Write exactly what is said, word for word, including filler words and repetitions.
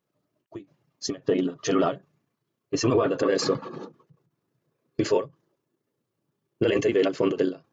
qui si mette il cellulare e se uno guarda attraverso il foro, la lente rivela il fondo della